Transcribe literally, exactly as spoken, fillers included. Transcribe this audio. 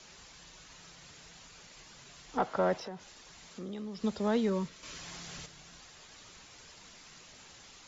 А Катя? Мне нужно твое.